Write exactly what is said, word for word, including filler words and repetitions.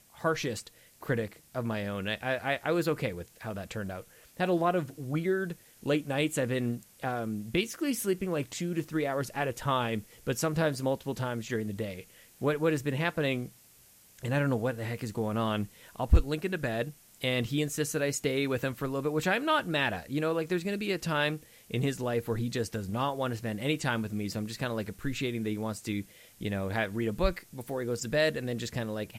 harshest critic of my own. I, I, I was okay with how that turned out. Had a lot of weird late nights. I've been um, basically sleeping like two to three hours at a time, but sometimes multiple times during the day. What what has been happening, and I don't know what the heck is going on, I'll put Lincoln to bed, and he insists that I stay with him for a little bit, which I'm not mad at. You know, like there's going to be a time in his life where he just does not want to spend any time with me, so I'm just kind of like appreciating that he wants to, you know, have, read a book before he goes to bed, and then just kind of like